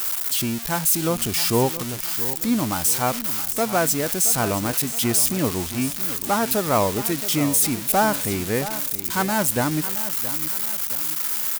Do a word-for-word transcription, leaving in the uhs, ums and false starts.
چی تحصیلات و شغل، دین و مذهب و وضعیت سلامت جسمی و روحی و حتی روابط جنسی و غیره همه از دم